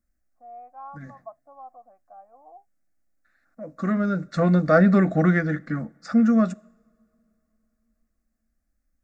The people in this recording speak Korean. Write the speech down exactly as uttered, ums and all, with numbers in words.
제가 네. 한번 맞춰봐도 될까요? 어, 그러면은 저는 난이도를 고르게 드릴게요. 상중하중